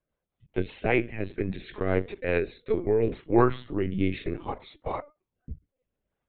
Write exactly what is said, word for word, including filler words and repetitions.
The site has been described as the world's worst radiation hotspot.